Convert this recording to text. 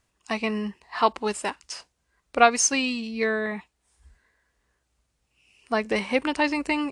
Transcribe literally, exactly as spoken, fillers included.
I can help with that. But obviously, you're like the hypnotizing thing